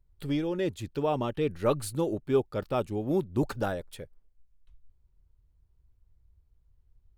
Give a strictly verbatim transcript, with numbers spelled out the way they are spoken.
તસવીરોને જીતવા માટે ડ્રગ્સનો ઉપયોગ કરતા જોવું દુઃખદાયક છે.